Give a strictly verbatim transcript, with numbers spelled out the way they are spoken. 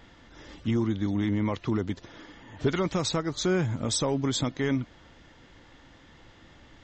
იურიდიული მიმართულებით. ვეტერანთა საკითხზე საუბრის საკენ